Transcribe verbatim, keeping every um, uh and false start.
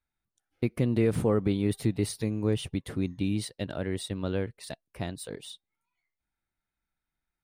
It can therefore be used to distinguish between these and other similar cancers.